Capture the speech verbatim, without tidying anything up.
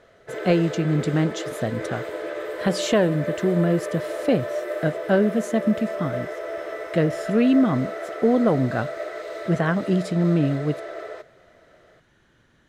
Ageing and Dementia Centre has shown that almost a fifth of over seventy-five go three months or longer without eating a meal with